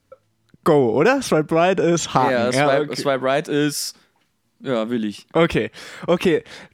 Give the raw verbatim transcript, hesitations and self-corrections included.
Go, oder? Swipe right ist Haken. Ja, Swipe, ja, okay. Swipe right ist, ja, will ich. Okay, okay.